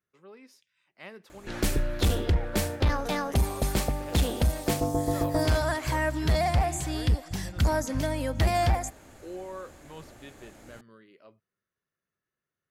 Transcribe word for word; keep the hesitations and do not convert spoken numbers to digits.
release and the twenty. Lord have mercy, cause I know your best. Or most vivid memory of